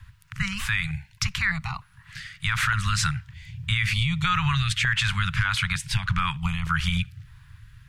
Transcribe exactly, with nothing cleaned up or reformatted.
Thing. Thing. To care about. Yeah, friends, listen. If you go to one of those churches where the pastor gets to talk about whatever he